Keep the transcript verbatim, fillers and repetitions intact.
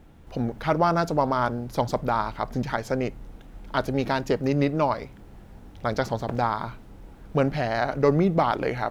ผมคาดว่าน่าจะประมาณสองสัปดาห์ครับถึงจะหายสนิทอาจจะมีการเจ็บนิดๆหน่อยหลังจากสองสัปดาห์เหมือนแผลโดนมีดบาดเลยครับ